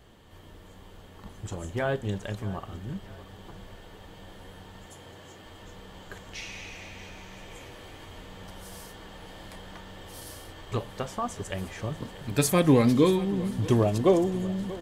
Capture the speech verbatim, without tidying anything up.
So, und hier halten wir jetzt einfach mal an. So, das war's jetzt eigentlich schon. Das war Durango. Durango.